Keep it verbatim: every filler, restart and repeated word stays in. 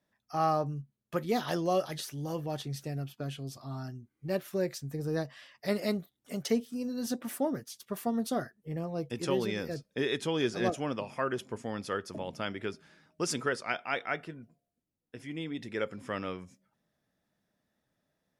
Um, but yeah, I love, I just love watching stand-up specials on Netflix and things like that, and and and taking it as a performance. It's performance art, you know, like it, it totally is. is. A, it, it totally is, and it's one of the hardest performance arts of all time. Because listen, Chris, I, I I can, if you need me to get up in front of